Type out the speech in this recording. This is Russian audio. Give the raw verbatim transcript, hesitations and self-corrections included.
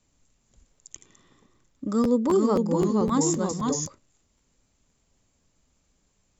голубой вагон масс восток